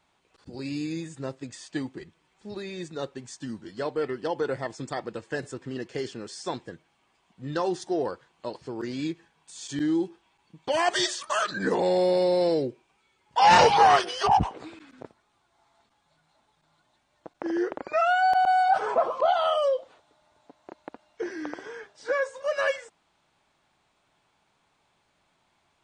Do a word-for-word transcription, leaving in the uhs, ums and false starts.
Please, nothing stupid. Please, nothing stupid. Y'all better, y'all better have some type of defensive communication or something. No score. Oh, three, two, Bobby Smurf. No. Oh my God. No. Just when I.